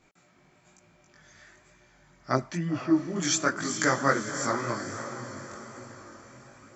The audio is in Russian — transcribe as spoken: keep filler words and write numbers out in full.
а ты еще будешь так разговаривать со мной